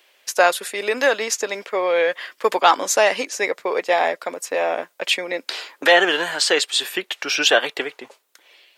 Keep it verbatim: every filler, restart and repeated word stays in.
hvis der er Sofie Linde og ligestilling på, øh, på programmet, så er jeg helt sikker på, at jeg kommer til at, at tune ind. Hvad er det ved den her sag specifikt, du synes er rigtig vigtig?